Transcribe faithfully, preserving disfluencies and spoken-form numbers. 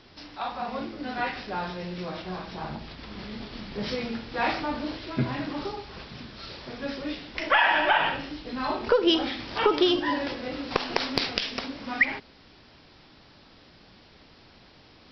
auch bei Hunden eine Reizblase, wenn die sowas gehabt haben. Deswegen gleich mal gut eine Woche. Und das ruhig genau. Cookie, Cookie.